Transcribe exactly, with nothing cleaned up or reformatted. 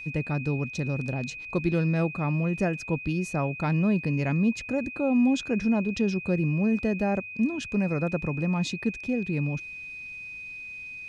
multe cadouri celor dragi. Copilul meu, ca mulți alți copii sau ca noi când eram mici, cred că Moș Crăciun aduce jucării multe, dar nu își pune vreodată problema și cât cheltuie Moș